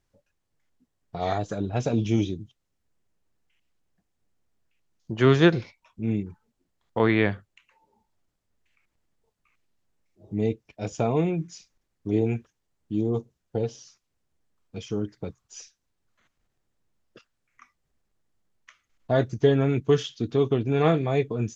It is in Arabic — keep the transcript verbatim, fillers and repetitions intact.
آه هسأل هسأل جوجل. جوجل. امم وياه. make a sound when you press a shortcut. Hard to turn on push to talk or turn on mic on